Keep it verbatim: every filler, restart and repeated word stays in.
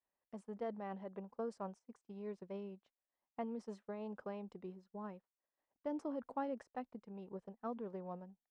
as the dead man had been close on sixty years of age, and Missus Vrain claimed to be his wife, Denzil had quite expected to meet with an elderly woman,